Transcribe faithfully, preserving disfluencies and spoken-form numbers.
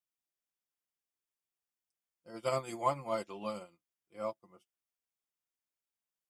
There is only one way to learn: the alchemist.